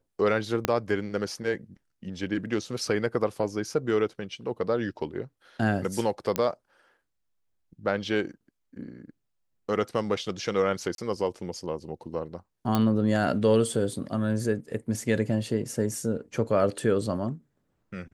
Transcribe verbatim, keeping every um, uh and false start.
öğrencileri daha derinlemesine inceleyebiliyorsun ve sayı ne kadar fazlaysa bir öğretmen için de o kadar yük oluyor. Hani bu Evet. noktada bence e, öğretmen başına düşen öğrenci sayısının azaltılması lazım okullarda. Anladım ya, doğru söylüyorsun. Analiz et- etmesi gereken şey sayısı çok artıyor o zaman. Hı.